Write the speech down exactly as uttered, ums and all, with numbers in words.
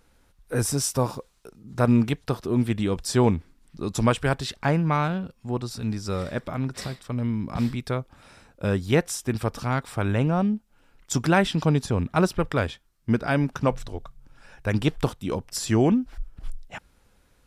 Es ist doch, dann gibt doch irgendwie die Option. So, zum Beispiel hatte ich einmal, wurde es in dieser App angezeigt von dem Anbieter, äh, jetzt den Vertrag verlängern zu gleichen Konditionen. Alles bleibt gleich, mit einem Knopfdruck. Dann gibt doch die Option, ja,